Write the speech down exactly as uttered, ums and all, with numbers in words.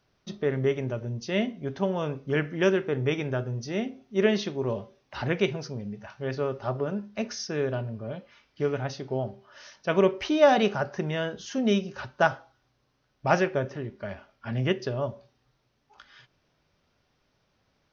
이십 배를 매긴다든지 유통은 십팔 배를 매긴다든지 이런 식으로 다르게 형성됩니다. 그래서 답은 X라는 걸 기억을 하시고, 자, 그리고 피이알이 같으면 순이익이 같다. 맞을까요? 틀릴까요? 아니겠죠.